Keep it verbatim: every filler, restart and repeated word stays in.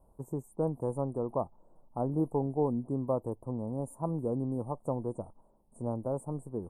실시된 대선 결과 알리 봉고 은딘바 대통령의 삼 연임이 확정되자 지난달 삼십일